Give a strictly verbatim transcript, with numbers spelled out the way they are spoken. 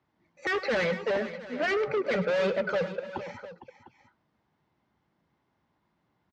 Satirizes then contemporary occultists.